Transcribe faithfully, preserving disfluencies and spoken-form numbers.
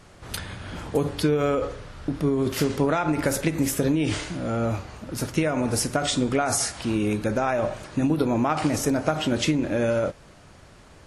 Od uporabnika spletnih strani zahtevamo, da se takšen oglas, ki ga dajo, nemudoma makne, se na takšen način